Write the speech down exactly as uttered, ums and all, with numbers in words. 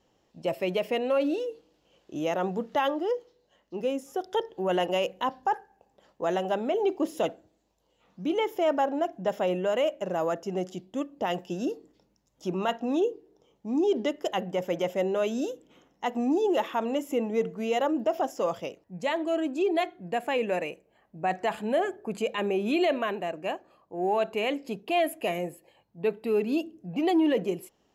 jafe-jafe noyyi yaram bu tàng ngay sëqat wala ngay àppat wala nga mel ni ku soj bile feebar nag dafay lore rawatina ci tuut tànk yi ci mag ñi ñii dëkk ak jafe-jafe noyyi ak ñii nga xam ne seen wér-gu-yaram dafa sooxe jàngoro ji nag dafay lore ba tax na ku ci amee yile màndarga wooteel ci quinze quinze docteur yi dinañu la jël si